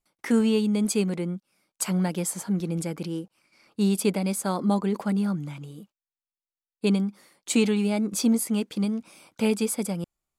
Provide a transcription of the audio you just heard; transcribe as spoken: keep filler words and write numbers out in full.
그 위에 있는 제물은 장막에서 섬기는 자들이 이 제단에서 먹을 권이 없나니 이는 죄를 위한 짐승의 피는 대제사장의